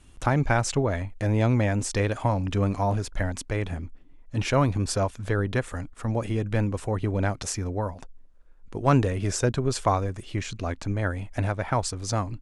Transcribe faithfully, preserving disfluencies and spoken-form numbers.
Time passed away, and the young man stayed at home doing all his parents bade him, and showing himself very different from what he had been before he went out to see the world. But one day he said to his father that he should like to marry and have a house of his own.